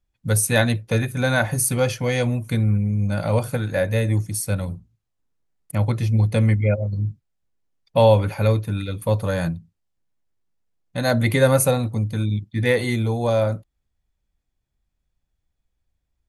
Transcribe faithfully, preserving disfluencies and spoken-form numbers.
بس يعني ابتديت اللي انا احس بقى شويه ممكن اواخر الاعدادي وفي الثانوي. يعني ما كنتش مهتم بيها أوي. اه بالحلاوه ال- الفتره يعني. انا قبل كده مثلا كنت الابتدائي اللي هو